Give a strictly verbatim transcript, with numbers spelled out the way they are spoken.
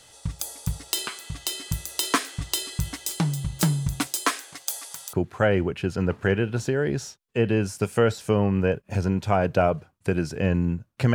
Called Prey, which is in the Predator series. It is the first film that has an entire dub that is in